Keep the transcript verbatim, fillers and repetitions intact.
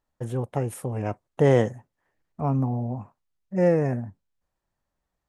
ラジオ体操やって、あの、ええ、